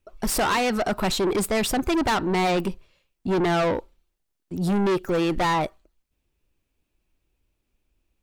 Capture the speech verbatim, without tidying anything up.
so I have a question. Is there something about Meg, you know, uniquely that